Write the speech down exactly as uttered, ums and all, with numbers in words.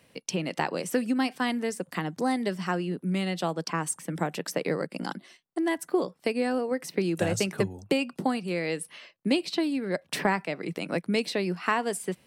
attain it that way. So you might find there's a kind of blend of how you manage all the tasks and projects that you're working on. And that's cool. Figure out what works for you. But that's I think cool. the big point here is make sure you re- track everything. Like make sure you have a system